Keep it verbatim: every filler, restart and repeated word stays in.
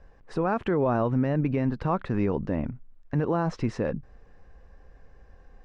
So after a while the man began to talk to the old dame, and at last he said,